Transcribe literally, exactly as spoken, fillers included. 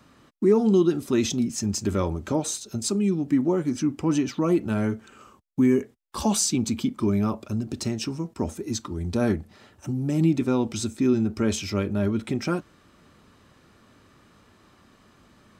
We all know that inflation eats into development costs, and some of you will be working through projects right now where costs seem to keep going up and the potential for profit is going down. And many developers are feeling the pressures right now with contract.